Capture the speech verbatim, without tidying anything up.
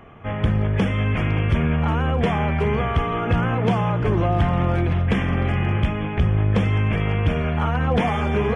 I walk alone, I walk alone.